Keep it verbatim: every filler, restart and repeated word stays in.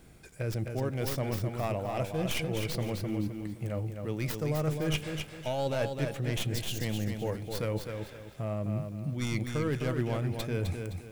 as important as someone who caught a lot of fish or someone who, you know, released a lot of fish, all that information is extremely important. So um, we encourage everyone to